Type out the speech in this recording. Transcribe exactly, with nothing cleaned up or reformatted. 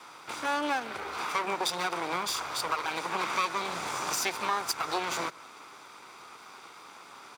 Φαίνεται. Φεύγουμε είκοσι εννέα του μηνός στο Βαλκανικό Πολυπέδιο της ΣΥΦΜΑ της Παγκόσμιας